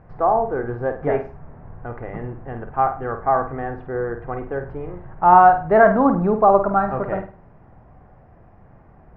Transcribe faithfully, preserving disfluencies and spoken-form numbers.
installed, or does that take? Yes. Okay, and and the power, there are power commands for twenty thirteen? Uh, there are no new power commands okay. for